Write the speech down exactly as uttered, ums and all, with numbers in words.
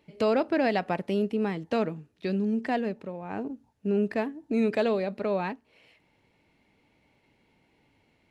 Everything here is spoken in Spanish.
Toro, pero de la parte íntima del toro. Yo nunca lo he probado, nunca, ni nunca lo voy a probar.